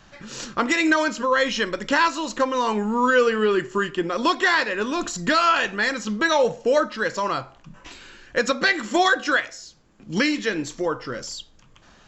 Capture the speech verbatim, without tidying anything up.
I'm getting no inspiration, but the castle is coming along really, really freaking... Look at it. It looks good, man. It's a big old fortress on a... It's a big fortress. Legion's fortress.